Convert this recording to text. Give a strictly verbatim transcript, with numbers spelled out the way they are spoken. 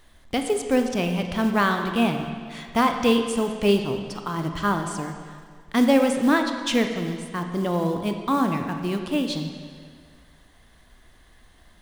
Bessie's birthday had come round again, that date so fatal to Ida Palliser, and there was much cheerfulness at the Knoll in honour of the occasion.